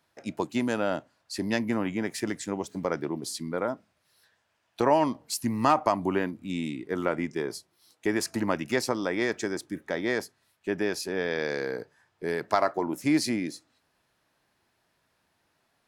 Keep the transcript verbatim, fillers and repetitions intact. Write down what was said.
υποκείμενα σε μια κοινωνική εξέλιξη όπως την παρατηρούμε σήμερα, τρών στη μάπα που λένε οι Ελλαδίτες και τις κλιματικές αλλαγές και τις πυρκαγιές και τις ε, ε, παρακολουθήσεις